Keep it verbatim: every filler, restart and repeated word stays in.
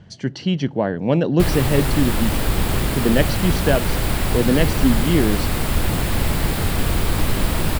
strategic wiring, one that looks ahead to the future, to the next few steps or the next few years.